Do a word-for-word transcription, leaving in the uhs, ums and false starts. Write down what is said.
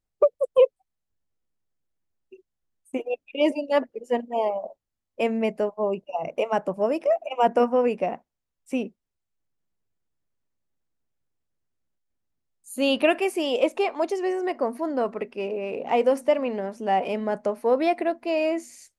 Sí, eres una persona hematofóbica. ¿Hematofóbica? Hematofóbica. Sí. Sí, creo que sí. Es que muchas veces me confundo porque hay dos términos. La hematofobia creo que es